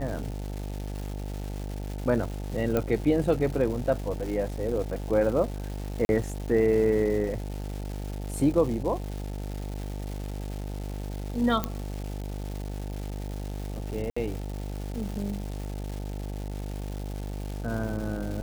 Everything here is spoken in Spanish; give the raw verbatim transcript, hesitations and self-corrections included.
Bueno, en lo que pienso qué pregunta podría ser o recuerdo, este... ¿sigo vivo? No. Ok. Uh-huh. Uh,